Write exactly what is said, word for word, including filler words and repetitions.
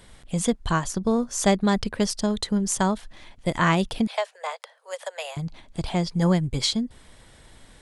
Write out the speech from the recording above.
"Is it possible," said Monte Cristo to himself, "that I can have met with a man that has no ambition?"